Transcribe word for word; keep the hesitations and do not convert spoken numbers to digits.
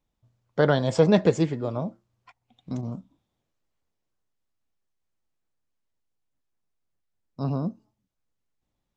Pero en ese en específico, ¿no? Ujú, ujú.